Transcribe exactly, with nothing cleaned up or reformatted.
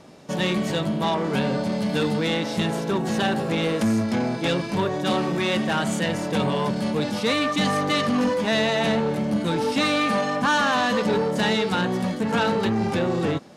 Tomorrow, the way she stuffs her face, you'll put on weight, I says to her, but she just didn't care, cause she had a good time at the Crown Little Village.